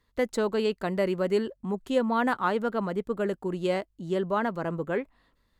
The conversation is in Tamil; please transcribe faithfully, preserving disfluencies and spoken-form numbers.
ரத்தச்சோகையைக் கண்டறிவதில் முக்கியமான ஆய்வக மதிப்புகளுக்குரிய இயல்பான வரம்புகள்